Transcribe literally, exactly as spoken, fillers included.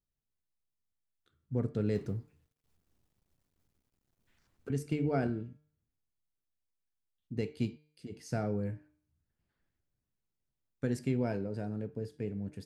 Bortoleto. Pero es que igual, de Kick, Kick Sour. Pero es que igual, o sea, no le puedes pedir mucho.